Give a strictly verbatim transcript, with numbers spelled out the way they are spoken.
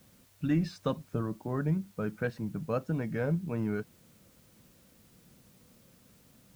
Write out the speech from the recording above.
Please stop the recording by pressing the button again when you have